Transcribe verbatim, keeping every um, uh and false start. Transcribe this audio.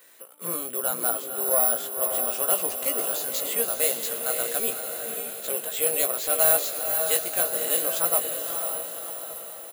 Durant les dues pròximes hores us quedi la sensació d'haver encertat el camí. Salutacions i abraçades energètiques de Belén Losada.